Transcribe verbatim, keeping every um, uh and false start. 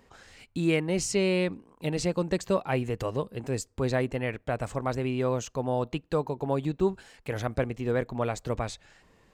Y en ese, en ese contexto hay de todo. Entonces puedes ahí tener plataformas de vídeos como TikTok o como YouTube que nos han permitido ver cómo las tropas